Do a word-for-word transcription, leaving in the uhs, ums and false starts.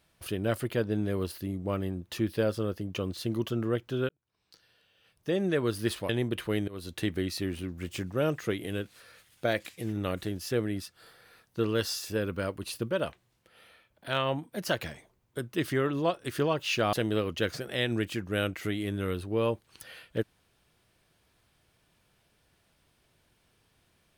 in Africa. Then there was the one in two thousand. I think John Singleton directed it. Then there was this one. And in between, there was a T V series with Richard Roundtree in it back in the nineteen seventies. The less said about which, the better. Um, it's okay. If you're if you like Sharp, Samuel L. Jackson and Richard Roundtree in there as well. It